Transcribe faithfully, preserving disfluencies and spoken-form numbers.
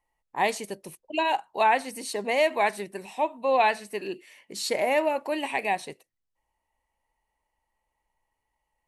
عاشت الطفولة وعاشت الشباب وعاشت الحب وعاشت ال- الشقاوة، كل حاجة عاشتها.